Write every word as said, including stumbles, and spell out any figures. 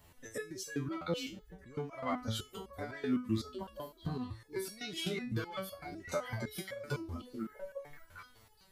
بيسألونا كشف يوم أربعة أشهر هذا لو بلوز اثنين شنو الدوافع اللي طرحت الفكرة الأول